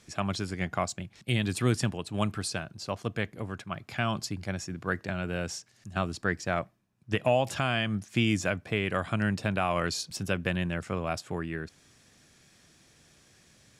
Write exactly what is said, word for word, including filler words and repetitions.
How much is it going to cost me? And it's really simple. It's one percent. So I'll flip back over to my account so you can kind of see the breakdown of this and how this breaks out. The all-time fees I've paid are one hundred ten dollars since I've been in there for the last four years.